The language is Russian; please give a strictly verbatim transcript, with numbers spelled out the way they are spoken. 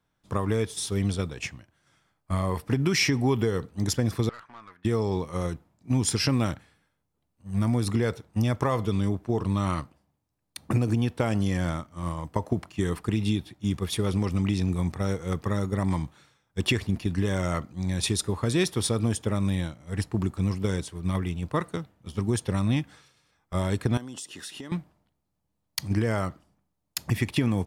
справляются со своими задачами. В предыдущие годы господин Фазарахманов делал, ну, совершенно, на мой взгляд, неоправданный упор на нагнетание покупки в кредит и по всевозможным лизинговым программам техники для сельского хозяйства. С одной стороны, республика нуждается в обновлении парка, с другой стороны, экономических схем для эффективного